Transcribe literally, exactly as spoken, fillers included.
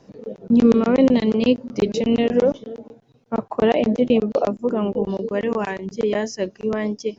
nyuma we na Nick Degeneres bakora indirimbo avuga ngo umugore wanjye yazaga iwanjye